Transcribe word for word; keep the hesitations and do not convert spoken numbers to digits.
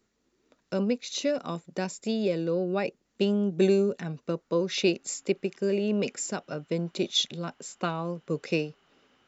A mixture of dusty yellow white pink blue and purple shades typically makes up A vintage style bouquet